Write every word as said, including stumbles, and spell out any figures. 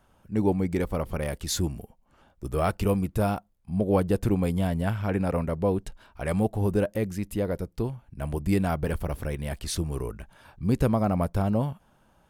nĩguo mũingĩre barabara ya Kisumu. Thutha wa kilomita mũgwanja turuma inyanya harĩ na roundabout arĩa mũkũhũthĩra exit ya gatatũ na mũthiĩ na mbere barabara-inĩ ya Kisumu Road. Mita magana matano